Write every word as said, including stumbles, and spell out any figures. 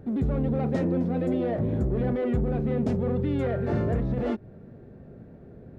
Bisogno che la sento in sale mie, voglio meglio che la senti pure tie, per essere